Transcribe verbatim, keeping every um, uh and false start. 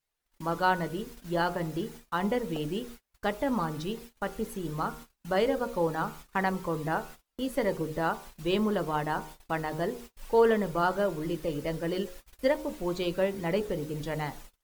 మగానది, యాగంటి, అండర్వేది, కట్టమాంజి, పట్టిసీమ, భైరవకోన, హణంకొండ, கீசரகுட்ட, வேமுலவாட, பனகல், கோலனுபாக உள்ளிட்ட இடங்களில் சிறப்பு பூஜைகள் நடைபெறுகின்றன.